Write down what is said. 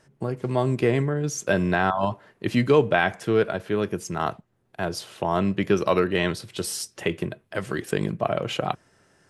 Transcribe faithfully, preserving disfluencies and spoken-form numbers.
like among gamers. And now, if you go back to it, I feel like it's not as fun because other games have just taken everything in BioShock.